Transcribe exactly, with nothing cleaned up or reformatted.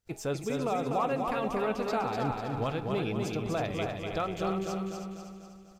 It says we learn one encounter at a time what it means to play Dungeons